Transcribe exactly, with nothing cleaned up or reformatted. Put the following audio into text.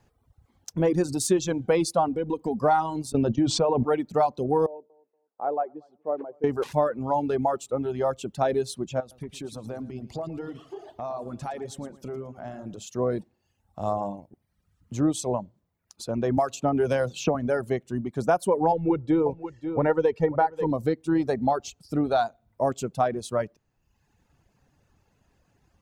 made his decision based on biblical grounds, and the Jews celebrated throughout the world. I like, this is probably my favorite part. In Rome, they marched under the Arch of Titus, which has pictures of them being plundered uh, when Titus went through and destroyed uh, Jerusalem. So, and they marched under there, showing their victory, because that's what Rome would do. Rome would do. Whenever they came Whenever back they, from a victory, they'd march through that Arch of Titus right there.